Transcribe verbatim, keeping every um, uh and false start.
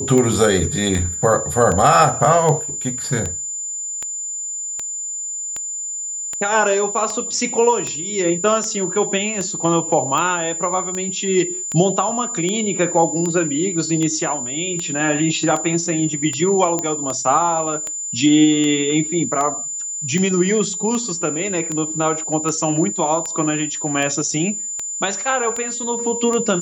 Futuros aí de for- formar, tal, o que que você... Cara, eu faço psicologia, então assim, o que eu penso quando eu formar é provavelmente montar uma clínica com alguns amigos inicialmente, né? A gente já pensa em dividir o aluguel de uma sala, de, enfim, para diminuir os custos também, né? Que no final de contas são muito altos quando a gente começa assim. Mas, cara, eu penso no futuro também.